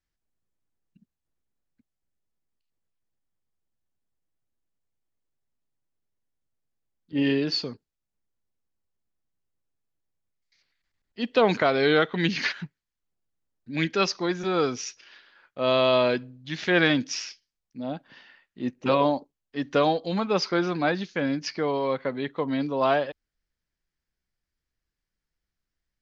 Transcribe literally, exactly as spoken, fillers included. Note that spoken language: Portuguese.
Isso. Então, cara, eu já comi muitas coisas ah, diferentes, né? Então, então, uma das coisas mais diferentes que eu acabei comendo lá